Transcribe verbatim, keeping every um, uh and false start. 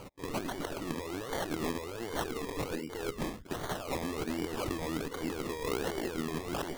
Wyzwolenie niezwolenie, niezwolenie,